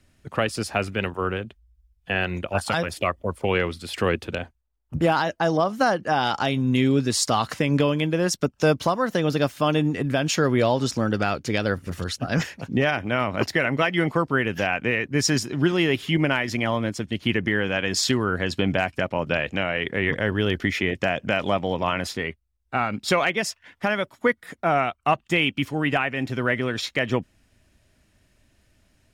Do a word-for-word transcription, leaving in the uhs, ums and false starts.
the crisis has been averted, and also I, my stock portfolio was destroyed today. Yeah, I, I love that uh, I knew the stock thing going into this, but the plumber thing was like a fun adventure we all just learned about together for the first time. Yeah, no, that's good. I'm glad you incorporated that. This is really the humanizing elements of Nikita Beer that is sewer has been backed up all day. No, I, I, I really appreciate that that level of honesty. Um, so I guess kind of a quick uh, update before we dive into the regular schedule